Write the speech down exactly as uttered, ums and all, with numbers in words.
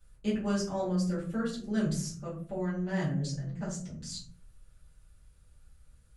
It was almost their first glimpse of foreign manners and customs.